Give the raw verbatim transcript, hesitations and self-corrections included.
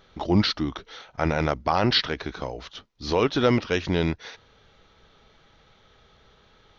Grundstück an einer Bahnstrecke kauft, sollte damit rechnen,